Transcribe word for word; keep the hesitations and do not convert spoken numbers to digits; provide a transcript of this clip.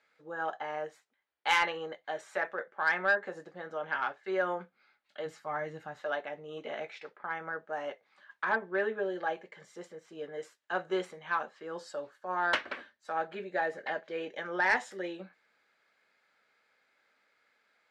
as well as adding a separate primer, because it depends on how I feel as far as if I feel like I need an extra primer. But I really, really like the consistency in this of this and how it feels so far. So I'll give you guys an update. And lastly,